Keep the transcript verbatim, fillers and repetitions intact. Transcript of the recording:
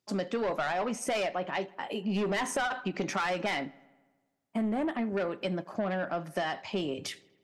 ultimate do-over. I always say it like, I, I you mess up, you can try again. And then I wrote in the corner of that page,